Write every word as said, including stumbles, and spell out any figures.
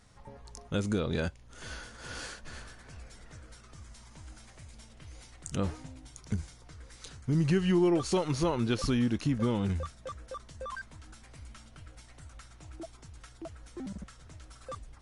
Let's go, yeah. Oh. Let me give you a little something something just so you to keep going.